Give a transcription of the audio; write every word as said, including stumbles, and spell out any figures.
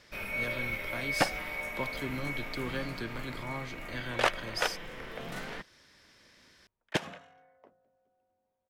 Ehrenpreis porte le nom de théorème de Malgrange-Ehrenpreis.